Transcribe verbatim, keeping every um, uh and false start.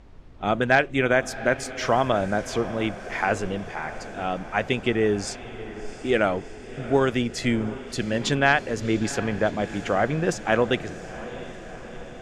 Um, and that, you know, that's that's trauma, and that certainly has an impact. Um, I think it is, you know, worthy to to mention that as maybe something that might be driving this. I don't think it's